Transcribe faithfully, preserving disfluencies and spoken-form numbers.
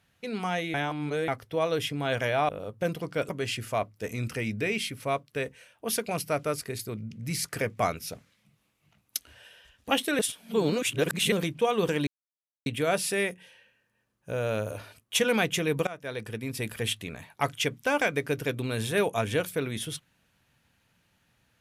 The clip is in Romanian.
mai am actuală și mai reală, pentru că vorbe și fapte. Între idei și fapte o să constatați că este o discrepanță. Paștele nu știu, și în ritualuri religioase cele mai celebrate ale credinței creștine. Acceptarea de către Dumnezeu a jertfei lui Iisus